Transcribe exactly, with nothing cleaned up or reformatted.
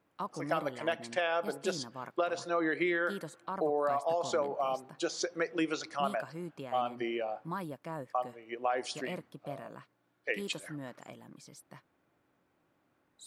So kind of a connect tab, and just let us know you're here, or uh, also um, just leave us a comment on the, uh, on the live stream uh, page there.